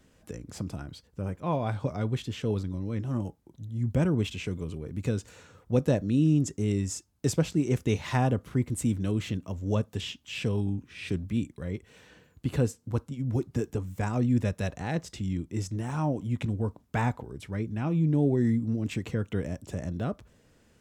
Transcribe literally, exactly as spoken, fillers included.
thing sometimes. They're like, oh, I, I wish the show wasn't going away. No, no, you better wish the show goes away, because what that means is, especially if they had a preconceived notion of what the sh- show should be, right? Because what the, what the, the value that that adds to you is now you can work backwards, right? Now you know where you want your character at, to end up.